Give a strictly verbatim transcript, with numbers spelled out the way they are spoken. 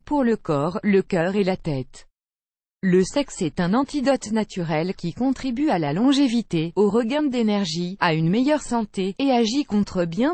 pour le corps, le cœur et la tête. Le sexe est un antidote naturel qui contribue à la longévité, au regain d'énergie, à une meilleure santé, et agit contre bien